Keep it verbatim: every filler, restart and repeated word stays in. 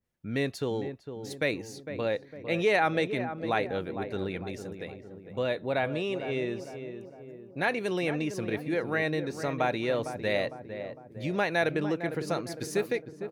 mental, mental space. Space. But and yeah, I'm making yeah, I'm light making of it with the Liam Neeson thing. thing. But what I mean what is, I mean is not even Liam Neeson, but if you had ran into somebody else that you might not have been looking for something specific,